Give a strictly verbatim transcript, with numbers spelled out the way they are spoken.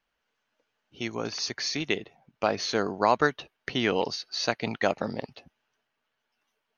He was succeeded by Sir Robert Peel's second government.